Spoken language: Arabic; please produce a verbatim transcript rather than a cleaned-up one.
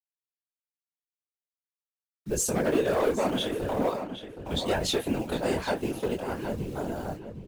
بس مجال ال إيه آي بقى أنا شايف إن هو مش يعني شايف إن ممكن أي حد يدخل يتعلم. أنا